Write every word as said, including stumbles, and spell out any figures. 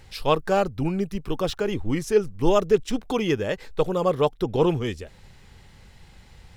সরকার দুর্নীতি প্রকাশকারী হুইসেল ব্লোয়ারদের চুপ করিয়ে দেয়, তখন আমার রক্ত গরম হয়ে যায়।